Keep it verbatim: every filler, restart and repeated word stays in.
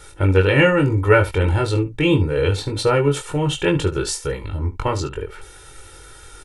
And that Aaron Grafton hasn't been there since I was forced into this thing, I'm positive.